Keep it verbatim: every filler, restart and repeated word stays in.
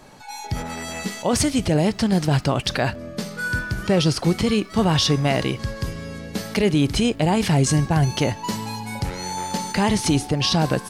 Osjetite leto na dva točka. Peugeot skuteri po vašoj meri. Krediti Raiffeisen banke. Car System Šabac.